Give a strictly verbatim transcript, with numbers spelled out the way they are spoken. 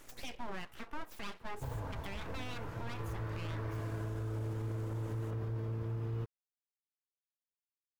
People wear coupled rifles and directly employed sometimes.